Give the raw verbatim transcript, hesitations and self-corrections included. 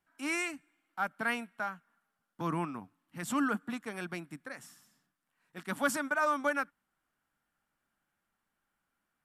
y a treinta por uno. Jesús lo explica en el veintitrés. El que fue sembrado en buena